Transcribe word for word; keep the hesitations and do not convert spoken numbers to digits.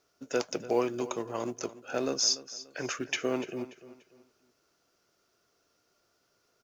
that the boy look around the palace and return in